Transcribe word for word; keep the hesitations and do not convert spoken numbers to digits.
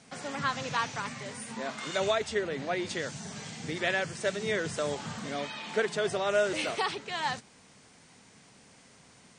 When we're having a bad practice. Yeah. You know, why cheerleading? Why do you cheer? You've been at it for seven years, so, you know, could have chose a lot of other stuff. I could have.